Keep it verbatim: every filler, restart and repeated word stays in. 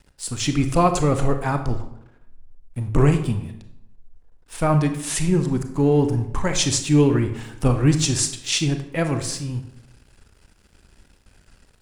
So she bethought her of her apple, and breaking it, found it filled with gold and precious jewelry, the richest she had ever seen.